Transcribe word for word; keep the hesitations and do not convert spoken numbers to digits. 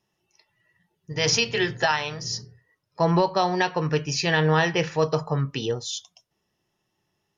The Seattle Times convoca una competición anual de fotos con píos.